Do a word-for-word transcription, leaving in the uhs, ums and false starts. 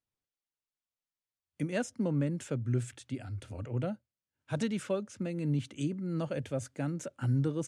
Im ersten Moment verblüfft die Antwort, oder? Hatte die Volksmenge nicht eben noch etwas ganz anderes